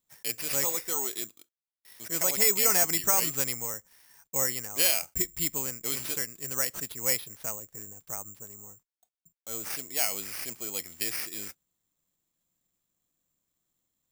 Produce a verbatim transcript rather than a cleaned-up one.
It just like, felt like there was... It, it was, it was like, like, hey, we don't have any problems right? anymore. Or, you know, yeah. p- people in, in, just, certain, in the right situation felt like they didn't have problems anymore. It was sim- yeah, it was simply like, this is